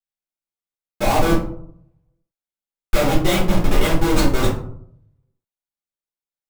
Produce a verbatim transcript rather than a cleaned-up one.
Father, God, we thank you for the influence of this